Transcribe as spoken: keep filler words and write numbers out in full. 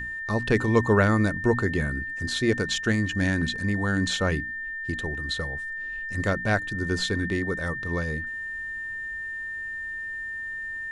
"I'll take a look around that brook again and see if that strange man is anywhere in sight," he told himself, and got back to the vicinity without delay.